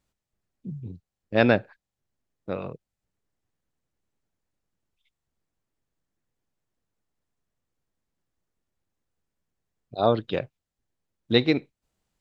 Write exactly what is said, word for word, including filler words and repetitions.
है ना। तो और क्या। लेकिन